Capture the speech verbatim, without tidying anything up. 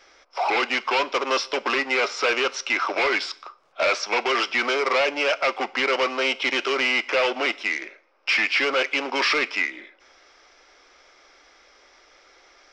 В ходе контрнаступления советских войск освобождены ранее оккупированные территории Калмыкии, Чечено-Ингушетии,